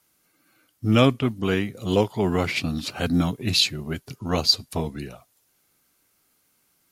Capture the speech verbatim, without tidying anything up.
Notably, local Russians had no issue with Russophobia.